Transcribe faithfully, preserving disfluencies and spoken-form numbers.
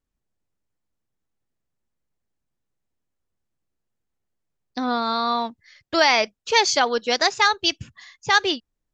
嗯，对，确实，我觉得相比普相比